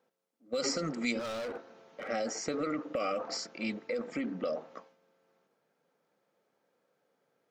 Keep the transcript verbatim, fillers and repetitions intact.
Vasant Vihar has several parks in every block.